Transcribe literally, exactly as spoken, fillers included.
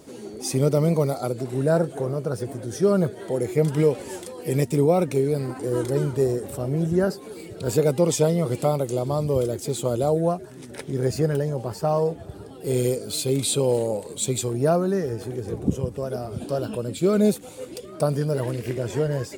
sino también con articular con otras instituciones. Por ejemplo, en este lugar que viven eh, veinte familias, hace catorce años que estaban reclamando el acceso al agua y recién el año pasado eh, se, hizo, se hizo viable, es decir, que se puso toda la, todas las conexiones, están teniendo las bonificaciones